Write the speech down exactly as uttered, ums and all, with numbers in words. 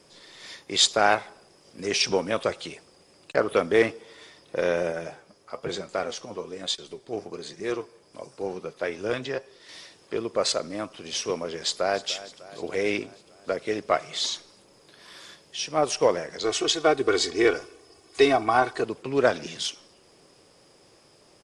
estar neste momento aqui. Quero também é, apresentar as condolências do povo brasileiro ao povo da Tailândia pelo passamento de Sua Majestade, o rei daquele país. Estimados colegas, a sociedade brasileira tem a marca do pluralismo.